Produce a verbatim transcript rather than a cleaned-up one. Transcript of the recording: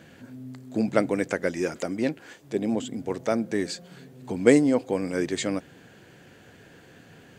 cumplan con esta calidad. También tenemos importantes convenios con la Dirección